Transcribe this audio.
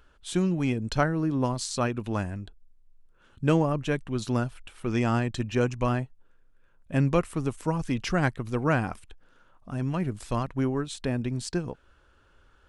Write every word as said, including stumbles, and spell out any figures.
Soon we entirely lost sight of land. No object was left for the eye to judge by, and but for the frothy track of the raft, I might have thought we were standing still.